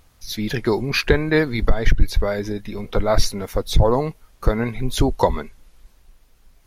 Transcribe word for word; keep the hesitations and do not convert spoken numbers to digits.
Rechtswidrige Umstände wie beispielsweise die unterlassene Verzollung können hinzukommen.